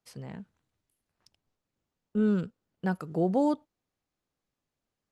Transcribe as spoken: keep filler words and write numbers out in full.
すね。うん。なんかごぼう